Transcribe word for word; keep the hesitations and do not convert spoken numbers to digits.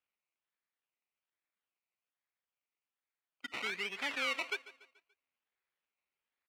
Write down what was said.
그리고 사실